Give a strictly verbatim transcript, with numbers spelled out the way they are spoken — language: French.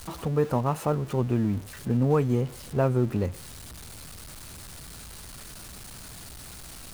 tombaient en rafales autour de lui, le noyaient, l'aveuglaient.